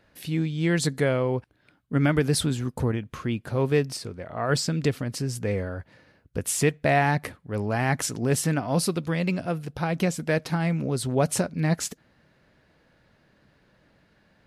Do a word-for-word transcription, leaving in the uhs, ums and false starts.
a few years ago. Remember, this was recorded pre-COVID, so there are some differences there. But sit back, relax, listen. Also, the branding of the podcast at that time was What's Up Next?